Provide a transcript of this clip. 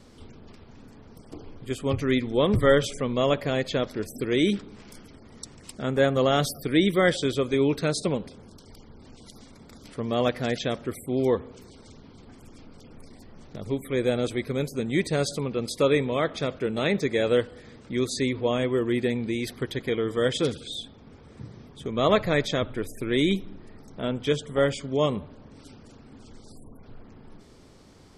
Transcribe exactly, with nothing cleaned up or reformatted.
I just want to read one verse from Malachi chapter three, and then the last three verses of the Old Testament from Malachi chapter four. And hopefully then as we come into the New Testament and study Mark chapter nine together, you'll see why we're reading these particular verses. So Malachi chapter three and just verse one.